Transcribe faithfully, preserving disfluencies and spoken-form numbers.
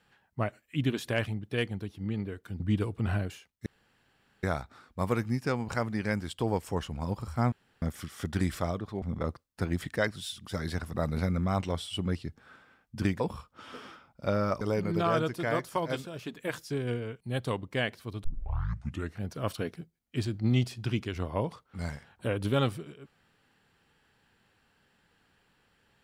Maar iedere stijging betekent dat je minder kunt bieden op een huis. Ja, maar wat ik niet helemaal begrijp, die rente is toch wel fors omhoog gegaan. Verdrievoudigd, of naar welk tarief je kijkt. Dus ik zou je zeggen, van, nou, dan zijn de maandlasten zo'n beetje drie hoog. Uh, alleen naar de nou, rente dat, kijkt. Dat valt en... dus, als je het echt uh, netto bekijkt, wat het hypotheekrente aftrekken, is het niet drie keer zo hoog. Nee. Uh, het is wel een...